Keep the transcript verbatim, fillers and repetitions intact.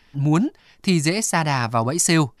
muốn thì dễ sa đà vào bẫy sale.